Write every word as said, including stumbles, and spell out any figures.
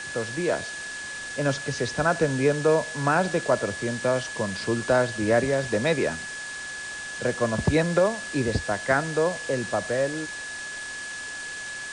estos días, en los que se están atendiendo más de cuatrocientas consultas diarias de media, reconociendo y destacando el papel